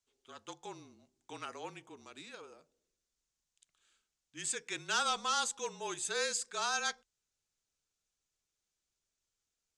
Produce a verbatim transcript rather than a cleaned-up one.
trató con, con Aarón y con María, ¿verdad? Dice que nada más con Moisés cara